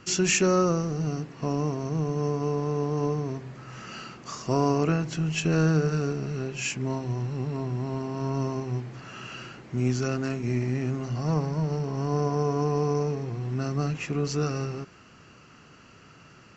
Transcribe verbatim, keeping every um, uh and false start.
شبها خاره تو چشمام میزنه اینها نمک رو زد